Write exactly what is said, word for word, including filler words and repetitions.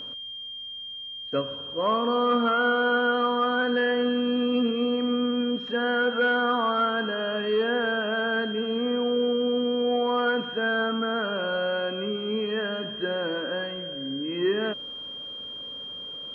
سخرها عليهم سبع ليال وثمانية أيام